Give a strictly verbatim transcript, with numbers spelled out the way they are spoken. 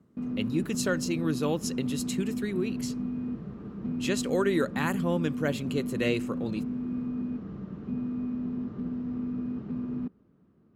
and you could start seeing results in just two to three weeks. Just order your at-home impression kit today for only